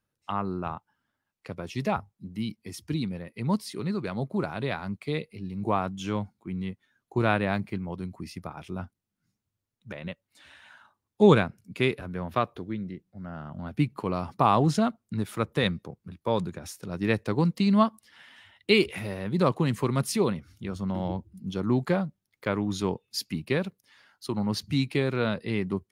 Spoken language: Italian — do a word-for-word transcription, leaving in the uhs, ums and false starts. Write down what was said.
alla capacità di esprimere emozioni, dobbiamo curare anche il linguaggio, quindi curare anche il modo in cui si parla. Bene. Ora che abbiamo fatto quindi una, una piccola pausa, nel frattempo il podcast, la diretta continua e eh, vi do alcune informazioni. Io sono Gianluca Caruso Speaker, sono uno speaker e